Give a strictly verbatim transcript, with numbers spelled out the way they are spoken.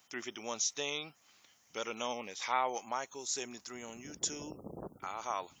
three fifty-one Sting, better known as Howard Michael seventy-three on YouTube. I'll holler.